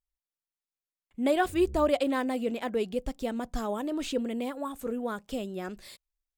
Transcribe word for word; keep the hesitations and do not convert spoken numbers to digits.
Nairobi ta uria inanagio ni andu aingi ta kia matawa ni mucii munene wa bururi wa Kenya.